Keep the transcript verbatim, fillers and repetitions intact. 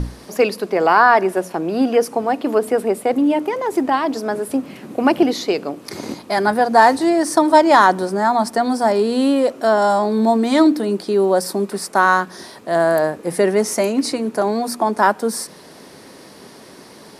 Conselhos tutelares, as famílias, como é que vocês recebem, e até nas idades, mas assim, como é que eles chegam? É, na verdade, são variados, né? Nós temos aí uh, um momento em que o assunto está uh, efervescente, então os contatos